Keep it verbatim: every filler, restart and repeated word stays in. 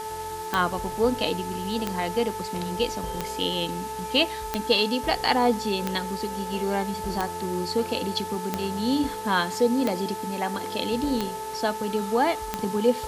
Ha, apa-apa pun Kak Edi beli ni dengan harga dua puluh sembilan ringgit sembilan puluh sen. Okey. Dan Kak Edi pula tak rajin nak gosok gigi diorang ni satu-satu. So Kak Edi cuba benda ni. Ha, so inilah jadi penyelamat Cat Lady. So apa dia buat? Dia boleh